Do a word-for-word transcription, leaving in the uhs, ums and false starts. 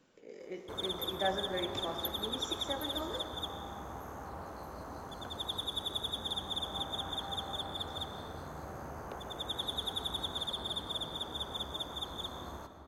it, it, it doesn't really cost like maybe six, seven dollars.